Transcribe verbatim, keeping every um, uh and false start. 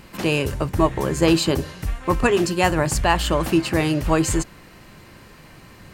Day of Mobilization, we're putting together a special featuring voices